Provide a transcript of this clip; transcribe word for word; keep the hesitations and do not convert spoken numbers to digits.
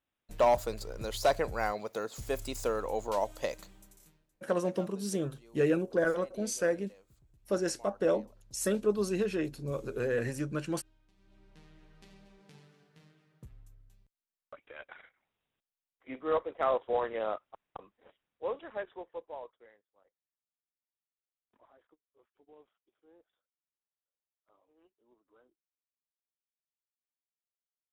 Dolphins in their second round with their fifty-third overall pick. Que elas não estão produzindo. E aí a nuclear ela consegue fazer esse papel sem produzir rejeito, no, é, resíduo na atmosfera. Like that. You grew up in California. Um, what was your high school football experience like? My high school football experience? Um, mm-hmm. It was great.